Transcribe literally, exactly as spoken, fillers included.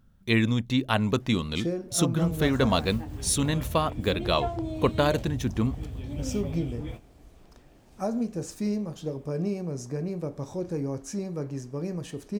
എഴുന്നൂറ്റി അമ്പത്തിയൊന്നിൽ സുഖ്രുങ്‌ഫയുടെ മകൻ സുനെൻഫാ ഗർഗാവ് കൊട്ടാരത്തിനു ചുറ്റും